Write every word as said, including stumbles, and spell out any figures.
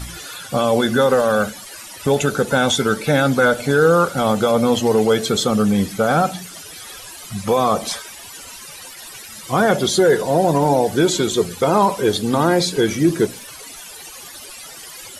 Uh, we've got our filter capacitor can back here. Uh, God knows what awaits us underneath that. But I have to say, all in all, this is about as nice as you could